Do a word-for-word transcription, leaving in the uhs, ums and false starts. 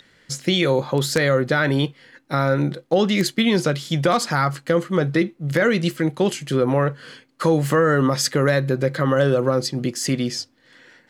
Theo, Jose, or Danny, and all the experience that he does have come from a di- very different culture to the more covert masquerade that the Camarilla runs in big cities.